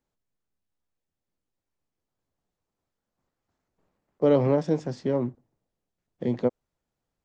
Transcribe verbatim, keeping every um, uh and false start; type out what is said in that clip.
pero es una sensación.